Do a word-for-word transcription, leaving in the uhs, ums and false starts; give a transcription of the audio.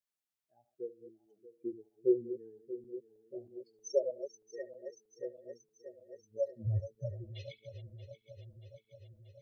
after we do the thing